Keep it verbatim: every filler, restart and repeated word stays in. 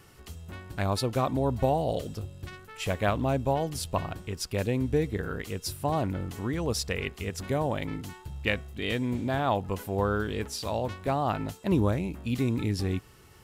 I also got more bald. Check out my bald spot. It's getting bigger. It's fun. Real estate. It's going. Get in now before it's all gone. Anyway, eating is a